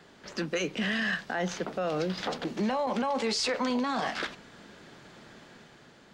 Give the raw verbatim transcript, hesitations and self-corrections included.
To be, I suppose. No, no, there's certainly not.